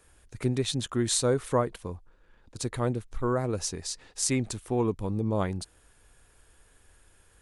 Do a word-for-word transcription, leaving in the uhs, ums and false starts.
The conditions grew so frightful that a kind of paralysis seemed to fall upon the mind.